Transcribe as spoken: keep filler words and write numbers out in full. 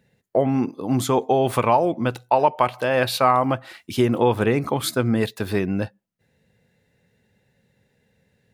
om, om zo overal met alle partijen samen geen overeenkomsten meer te vinden.